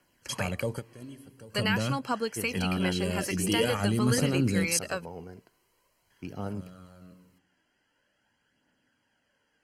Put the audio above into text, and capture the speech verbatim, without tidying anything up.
The National Public Safety Commission has extended the validity period of